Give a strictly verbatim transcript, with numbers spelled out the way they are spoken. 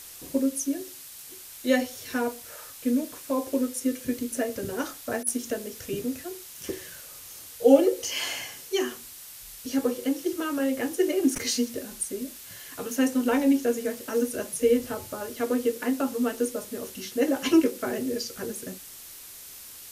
produziert. Ja, ich habe genug vorproduziert für die Zeit danach, weil ich dann nicht reden kann. Und ja, ich habe euch endlich mal meine ganze Lebensgeschichte erzählt. Aber das heißt noch lange nicht, dass ich euch alles erzählt habe, weil ich habe euch jetzt einfach nur mal das, was mir auf die Schnelle eingefallen ist, alles erzählt.